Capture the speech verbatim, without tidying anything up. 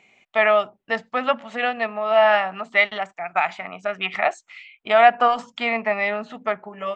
pero después lo pusieron de moda, no sé, las Kardashian y esas viejas, y ahora todos quieren tener un superculote